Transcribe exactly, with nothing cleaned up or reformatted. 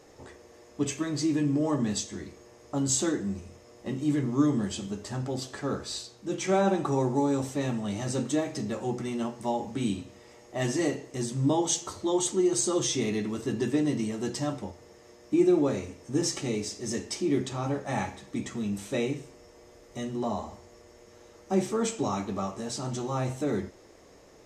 which brings even more mystery, uncertainty, and even rumors of the temple's curse. The Travancore royal family has objected to opening up Vault B, as it is most closely associated with the divinity of the temple. Either way, this case is a teeter-totter act between faith and law. I first blogged about this on July third.